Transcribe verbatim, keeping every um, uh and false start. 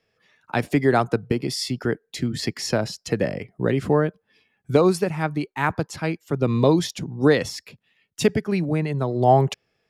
I figured out the biggest secret to success today. Ready for it? Those that have the appetite for the most risk typically win in the long term.